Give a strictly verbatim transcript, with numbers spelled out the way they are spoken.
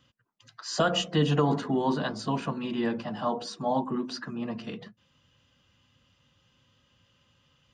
Such digital tools and social media can help small groups communicate.